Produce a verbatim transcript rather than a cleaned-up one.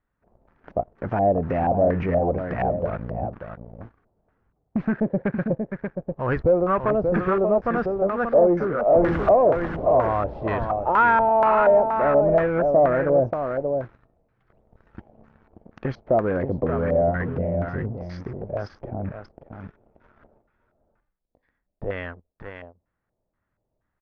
But if I had a dab R J, I would have dabbed on dabbed on you. Oh, he's building up on us, he's building up on us. Oh, he's, oh, he's, oh, oh, shit. Ah, yep, eliminated us all right away. right away. There's probably like a blue A R game. Stupid ass cunt. Damn, damn.